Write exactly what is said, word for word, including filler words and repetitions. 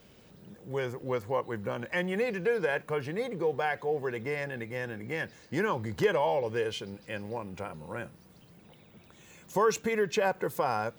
with with what we've done. And you need to do that because you need to go back over it again and again and again. You know, get all of this in, in one time around. First Peter chapter five,